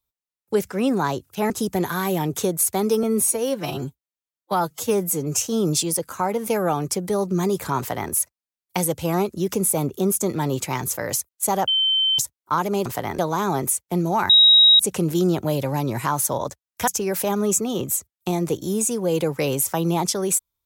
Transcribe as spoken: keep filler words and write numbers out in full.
With Greenlight, parents keep an eye on kids' spending and saving, while kids and teens use a card of their own to build money confidence. As a parent, you can send instant money transfers, set up automate confident allowance, and more. It's a convenient way to run your household, cut to your family's needs, and the easy way to raise financially